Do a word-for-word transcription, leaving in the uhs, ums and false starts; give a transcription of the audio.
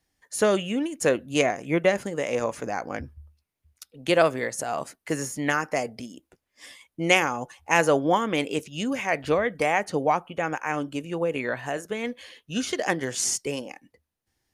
So you need to yeah, you're definitely the a-hole for that one. Get over yourself because it's not that deep. Now, as a woman, if you had your dad to walk you down the aisle and give you away to your husband, you should understand.